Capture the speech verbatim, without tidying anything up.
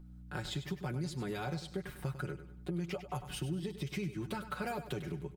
اسہ چھ پننس معیارس پیٹھ فخر تہٕ مےٚ چھ افسوس ز ژےٚ چھُے یوٗتاہ خراب تجربہٕ۔